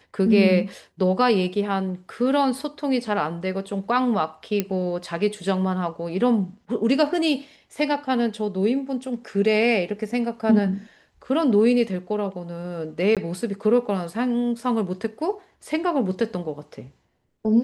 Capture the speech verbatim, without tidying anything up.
그게 음, 너가 얘기한 그런 소통이 잘 안 되고 좀 꽉 막히고 자기 주장만 하고 이런 우리가 흔히 생각하는 저 노인분 좀 그래 이렇게 생각하는 음, 그런 노인이 될 거라고는 내 모습이 그럴 거라는 상상을 못했고 생각을 못했던 것 같아.